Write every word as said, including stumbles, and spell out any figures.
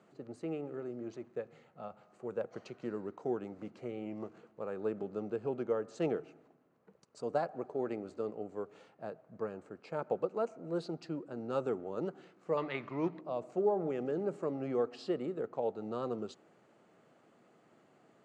in singing early music that uh, for that particular recording became what I labeled them, the Hildegard Singers. So that recording was done over at Branford Chapel. But let's listen to another one from a group of four women from New York City. They're called Anonymous.